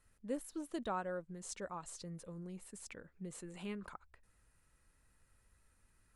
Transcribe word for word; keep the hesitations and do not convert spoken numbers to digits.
This was the daughter of Mister Austen's only sister, Missus Hancock.